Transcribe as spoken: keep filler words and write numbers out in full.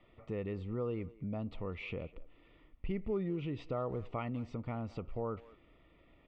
is really mentorship. People usually start with finding some kind of support.